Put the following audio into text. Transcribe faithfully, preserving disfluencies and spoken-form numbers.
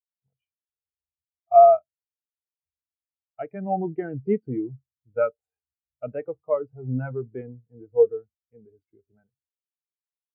much. Uh, I can almost guarantee to you that a deck of cards has never been in this order in the history of humanity.